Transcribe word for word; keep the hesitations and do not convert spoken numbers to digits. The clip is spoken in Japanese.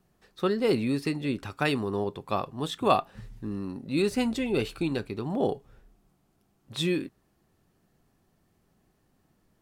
それで優先順位高いものとか、もしくは、うん、優先順位は低いんだけども